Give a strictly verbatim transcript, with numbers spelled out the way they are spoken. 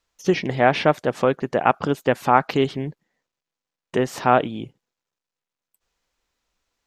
Unter der kommunistischen Herrschaft erfolgte der Abriss der Pfarrkirchen des Hl.